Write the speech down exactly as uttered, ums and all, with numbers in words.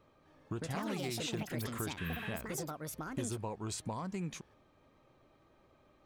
Retaliation in the Christian faith is about responding, is about responding to